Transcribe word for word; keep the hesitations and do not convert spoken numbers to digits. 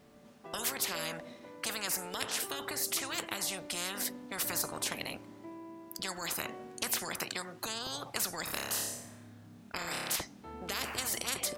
Over time, giving as much focus to it as you give your physical training. You're worth it. It's worth it. Your goal is worth it. All right. That is it